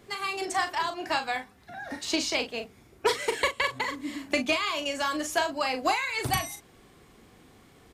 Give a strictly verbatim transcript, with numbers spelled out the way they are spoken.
The Hangin' Tough album cover. She's shaking. The gang is on the subway. Where is that